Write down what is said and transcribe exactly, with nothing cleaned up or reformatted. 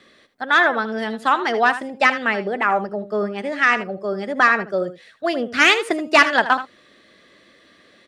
Tao nói rồi mà người hàng xóm mày qua xin chanh mày, bữa đầu mày còn cười, ngày thứ hai mày còn cười, ngày thứ ba mày cười. Nguyên tháng xin chanh là tao